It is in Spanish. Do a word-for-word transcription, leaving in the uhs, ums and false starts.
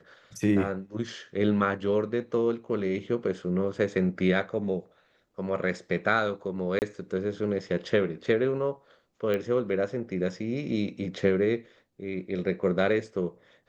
Sí, Tan, uish, el mayor de todo el colegio, pues uno se sentía como, como respetado, como esto. Entonces uno decía, chévere, chévere uno poderse volver a sentir así y, y chévere eh, el recordar esto.